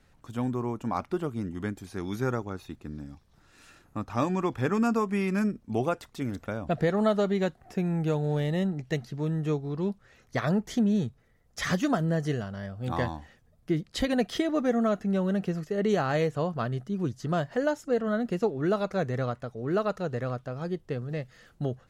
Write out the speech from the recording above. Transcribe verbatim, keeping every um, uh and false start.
그 정도로 좀 압도적인 유벤투스의 우세라고 할 수 있겠네요. 어, 다음으로 베로나 더비는 뭐가 특징일까요? 그러니까 베로나 더비 같은 경우에는 일단 기본적으로 양 팀이 자주 만나질 않아요. 그러니까 아. 최근에 키예브 베로나 같은 경우에는 계속 세리아에서 많이 뛰고 있지만 헬라스 베로나는 계속 올라갔다가 내려갔다가 올라갔다가 내려갔다가 하기 때문에 뭐